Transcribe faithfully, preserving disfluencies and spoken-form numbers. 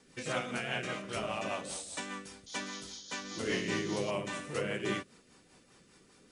It's a man of glass. We want Freddy.